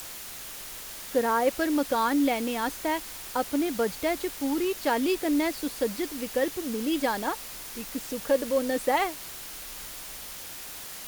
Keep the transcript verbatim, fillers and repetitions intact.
कराए पर मकान लैने आस्तै अपने बजटै च पूरी चाल्ली कन्नै सुसज्जत विकल्प मिली जाना इक सुखद बोनस ऐ।